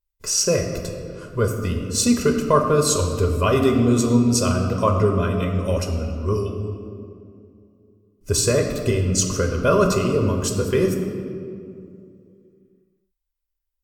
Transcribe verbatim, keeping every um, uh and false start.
sect, with the secret purpose of dividing Muslims and undermining Ottoman rule. The sect gains credibility amongst the faithful.